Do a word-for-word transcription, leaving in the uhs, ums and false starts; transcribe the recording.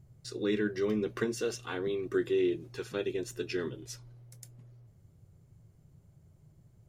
Later joined the Princess Irene Brigade to fight against the Germans.